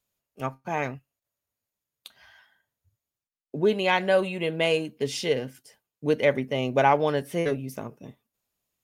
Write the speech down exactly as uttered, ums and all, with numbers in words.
Okay. Whitney, I know you done made the shift with everything, but I wanna tell you something.